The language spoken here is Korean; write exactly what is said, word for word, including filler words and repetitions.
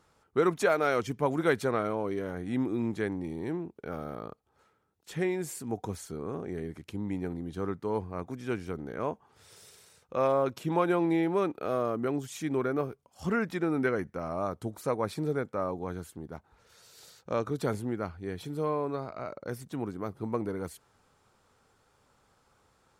외롭지 않아요. 집합 우리가 있잖아요. 예, 임응재님, 아, 체인스모커스, 예, 이렇게 김민영님이 저를 또 아, 꾸짖어 주셨네요. 어, 김원영님은 어, 명수 씨 노래는 허를 찌르는 데가 있다. 독사과 신선했다고 하셨습니다. 어, 그렇지 않습니다. 예, 신선했을지 모르지만 금방 내려갔습니다.